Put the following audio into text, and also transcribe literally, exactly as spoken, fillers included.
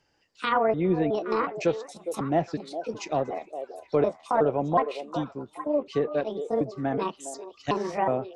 how we're using it not just to message each other, but it's part of a much deeper toolkit that includes Memex, Kendra,